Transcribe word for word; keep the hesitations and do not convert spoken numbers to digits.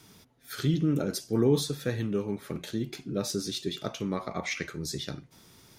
Frieden als bloße Verhinderung von Krieg lasse sich durch atomare Abschreckung sichern.